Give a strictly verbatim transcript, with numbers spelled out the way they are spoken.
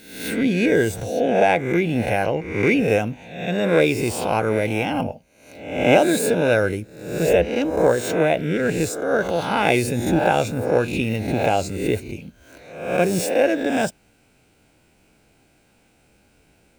three years to hold back breeding cattle, breed them, and then raise a slaughter-ready animal. The other similarity was that imports were at near historical highs in two thousand fourteen and two thousand fifteen. But instead of domestic